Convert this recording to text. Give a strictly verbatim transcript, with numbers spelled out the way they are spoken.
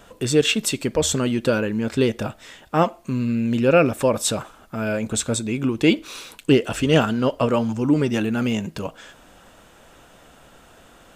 Esercizi che possono aiutare il mio atleta a mh, migliorare la forza, eh, in questo caso dei glutei, e a fine anno avrò un volume di allenamento